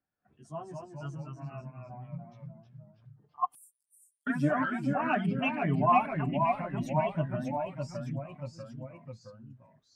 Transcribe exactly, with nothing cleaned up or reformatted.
As long as it doesn't doesn't You're you think I walk, you walk, you walk, you walk, you walk, you walk, you walk, you walk,